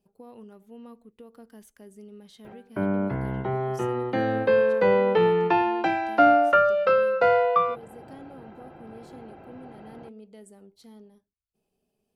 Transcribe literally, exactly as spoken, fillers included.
kuwa unavuma kutoka kaskazini mashariki hadi magharibi kusini kwa uwezekano wa mvua kunyesha ni kumi na nane mida za mchana.